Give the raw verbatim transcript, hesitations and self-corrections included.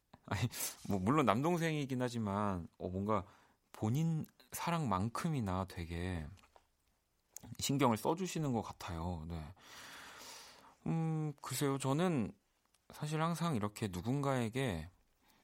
아니, 뭐 물론 남동생이긴 하지만 어, 뭔가 본인 사랑만큼이나 되게 신경을 써주시는 것 같아요. 네. 음, 글쎄요. 저는 사실 항상 이렇게 누군가에게